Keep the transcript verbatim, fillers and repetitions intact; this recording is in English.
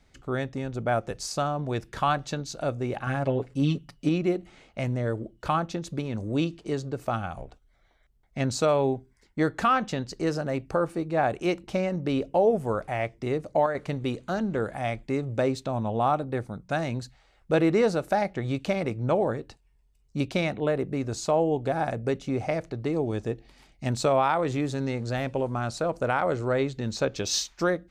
Corinthians about that some with conscience of the idol eat, eat it, and their conscience being weak is defiled. And so your conscience isn't a perfect guide. It can be overactive or it can be underactive based on a lot of different things, but it is a factor. You can't ignore it. You can't let it be the sole guide, but you have to deal with it. And so I was using the example of myself that I was raised in such a strict